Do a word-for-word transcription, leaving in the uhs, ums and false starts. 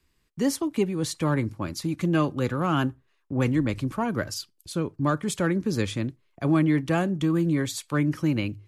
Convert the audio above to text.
This will give you a starting point so you can know later on when you're making progress. So mark your starting position, and when you're done doing your spring cleaning,